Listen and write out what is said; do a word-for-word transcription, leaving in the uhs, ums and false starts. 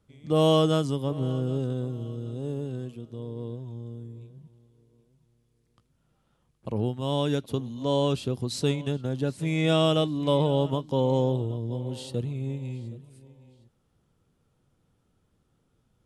داد از غم جدایی. مرحوم آیت الله شیخ حسین نجفی علی الله مقام الشریف